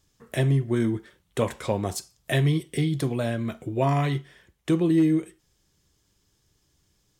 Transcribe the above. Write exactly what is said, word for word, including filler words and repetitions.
emmy woo dot com. That's Emmy, E M M Y W